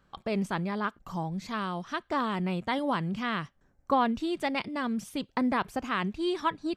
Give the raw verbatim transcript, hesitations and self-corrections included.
เป็นสัญลักษณ์ของชาวฮักกาในไต้หวันค่ะก่อนที่จะแนะนำสิบอันดับสถานที่ฮอตฮิต